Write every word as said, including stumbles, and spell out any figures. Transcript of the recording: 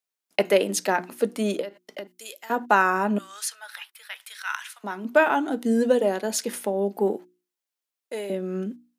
af dagens gang, fordi at, at det er bare noget, som er rigtig, rigtig rart for mange børn at vide, hvad det er, der skal foregå. Øhm,